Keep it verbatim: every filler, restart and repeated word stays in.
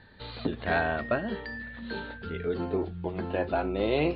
Sudah apa? Jadi untuk pengecatannya